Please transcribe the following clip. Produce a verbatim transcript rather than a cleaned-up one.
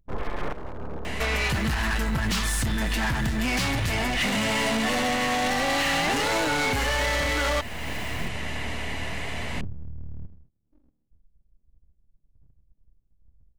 하나로만 있으면 가능해.